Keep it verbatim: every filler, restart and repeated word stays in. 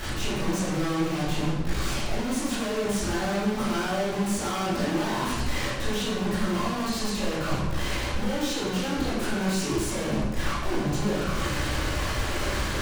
Chickens are really catching. And Missus Reagan smiled and cried and sobbed and laughed till she had become almost hysterical. And then she jumped up from her seat saying, "Oh dear."